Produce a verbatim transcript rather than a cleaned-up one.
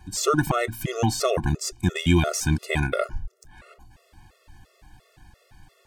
certified female celebrants in the U S and Canada.